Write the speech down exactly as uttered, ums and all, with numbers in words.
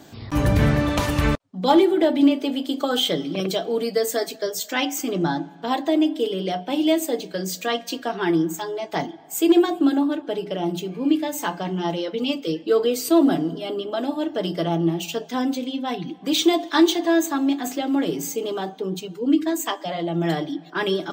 Bollywood अभिनेते विकी कौशल यांच्या Uri the surgical strike सिनेमात भारताने केलेल्या पहिल्या सर्जिकल स्ट्राईकची कहाणी सांगण्यात आली। सिनेमात मनोहर पर्रीकरांची भूमिका साकारणारे अभिनेते योगेश सोमन यांनी मनोहर पर्रीकरांना श्रद्धांजली वाहिली। दिसण्यात अंशतः साम्य असल्यामुळे सिनेमात तुमची भूमिका साकारायला मिळाली आणि